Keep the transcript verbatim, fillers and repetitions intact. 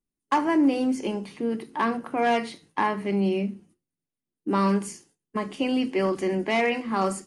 Other names include Anchorage Avenue, Mount McKinley Building, Bering House,